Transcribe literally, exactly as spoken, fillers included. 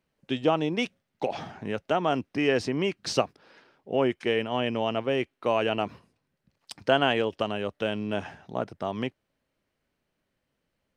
Jani Nikko, ja tämän tiesi Miksa oikein ainoana veikkaajana tänä iltana, joten laitetaan Mikko